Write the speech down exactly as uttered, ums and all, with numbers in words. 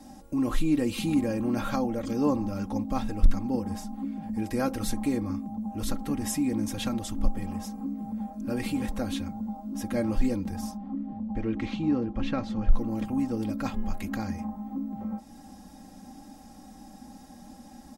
Uno gira y gira en una jaula redonda al compás de los tambores. El teatro se quema, los actores siguen ensayando sus papeles. La vejiga estalla, se caen los dientes, pero el quejido del payaso es como el ruido de la caspa que cae.